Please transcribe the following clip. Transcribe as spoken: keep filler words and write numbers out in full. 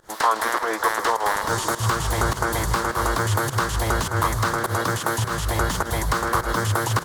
Onto the break of the dawn.